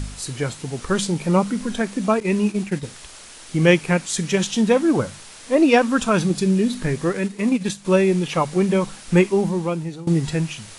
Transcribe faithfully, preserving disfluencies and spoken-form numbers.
The suggestible person cannot be protected by any interdict. He may catch suggestions everywhere. Any advertisement in the newspaper and any display in the shop window may overrun his own intentions.